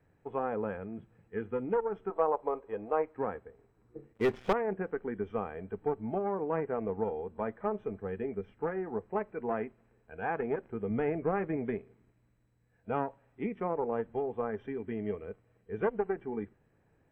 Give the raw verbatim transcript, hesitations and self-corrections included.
Bullseye lens is the newest development in night driving. It's scientifically designed to put more light on the road by concentrating the stray reflected light and adding it to the main driving beam. Now, each Autolite Bullseye Seal Beam unit is individually